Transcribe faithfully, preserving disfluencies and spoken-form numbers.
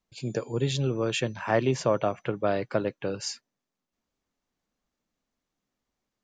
making the original version highly sought after by collectors.